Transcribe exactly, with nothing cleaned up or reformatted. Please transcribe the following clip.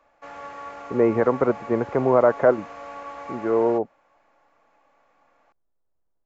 Y me dijeron, pero te tienes que mudar a Cali. Y yo,